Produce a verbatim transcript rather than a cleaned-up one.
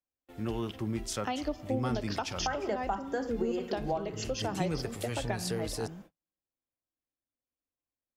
in order to meet such demanding challenges. Find the fastest way to water. The team of the professional services